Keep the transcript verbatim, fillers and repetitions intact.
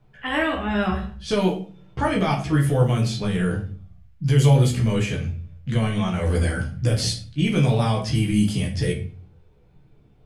I don't know. So probably about three, four months later, there's all this commotion going on over there that's even the Loud T V can't take